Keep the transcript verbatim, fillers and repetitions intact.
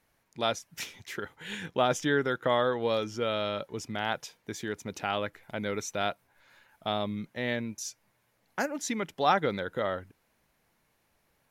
last true last year their car was uh was matte. This year it's metallic. I noticed that. Um, and I don't see much black on their car.